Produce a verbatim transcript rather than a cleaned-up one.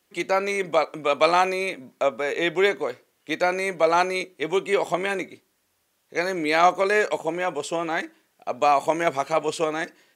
কিতানি বালানি এইবোৰে কয় কিতানি বালানি এইবোৰ কি অসমীয়া নেকি সেইকাৰণে মিয়াসকলে অসমীয়া বচোৱা নাই বা অসমীয়া ভাষা বচোৱা নাই